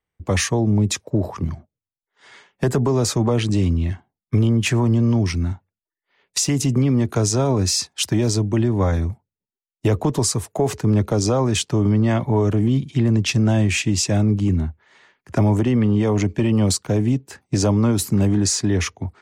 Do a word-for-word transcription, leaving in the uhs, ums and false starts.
Пошел мыть кухню. Это было освобождение. Мне ничего не нужно. Все эти дни мне казалось, что я заболеваю. Я кутался в кофту, мне казалось, что у меня О Р Ви или начинающаяся ангина. К тому времени я уже перенес ковид, и за мной установили слежку.